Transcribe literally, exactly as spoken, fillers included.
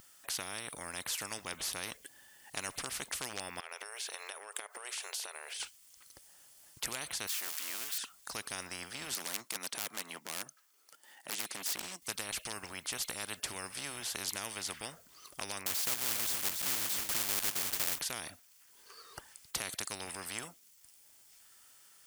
X I or an external website, and are perfect for wall monitors in network operations centers. To access your views, click on the Views link in the top menu bar. As you can see, the dashboard we just added to our views is now visible, along with several useful views preloaded into X I. Tactical overview,